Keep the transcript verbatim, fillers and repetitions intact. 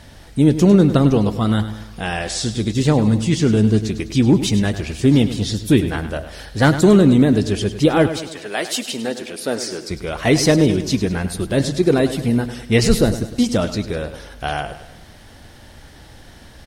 因为中论当中的话呢，呃，是这个就像我们俱舍论的这个第五品呢，就是睡眠品是最难的。然后中论里面的就是第二品，就是来去品呢，就是算是这个还下面有几个难处，但是这个来去品呢，也是算是比较这个呃。